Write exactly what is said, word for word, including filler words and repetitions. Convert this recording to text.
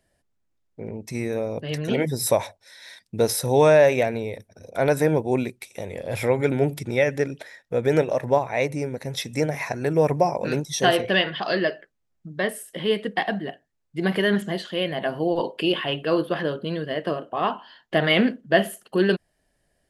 انت بتتكلمي فاهمني؟ في الصح. بس هو يعني انا زي ما بقولك، يعني الراجل ممكن يعدل ما بين الاربعه عادي، ما كانش الدين هيحلله اربعه، ولا مم. انت شايفه طيب ايه؟ تمام، هقول لك. بس هي تبقى قابله. دي ما كده ما اسمهاش خيانه. لو هو اوكي هيتجوز واحده واثنين وثلاثه واربعه، تمام، بس كل